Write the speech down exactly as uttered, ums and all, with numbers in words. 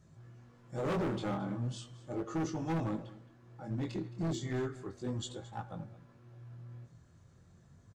At other times, at a crucial moment, I make it easier for things to happen.